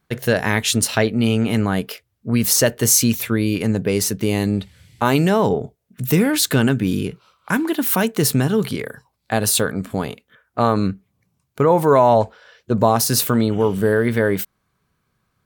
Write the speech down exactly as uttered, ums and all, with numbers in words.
like the action's heightening and like we've set the C three in the base at the end, I know there's gonna be I'm gonna fight this Metal Gear at a certain point. Um, but overall, the bosses for me were very, very